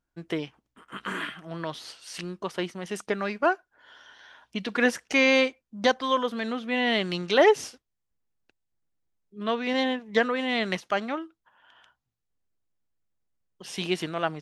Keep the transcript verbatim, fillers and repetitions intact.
Te unos cinco o seis meses que no iba. ¿Y tú crees que ya todos los menús vienen en inglés? ¿No vienen ya no vienen en español? Sigue siendo la mis